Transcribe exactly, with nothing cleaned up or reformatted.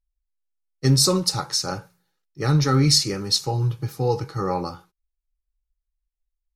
In some taxa, the androecium is formed before the corolla.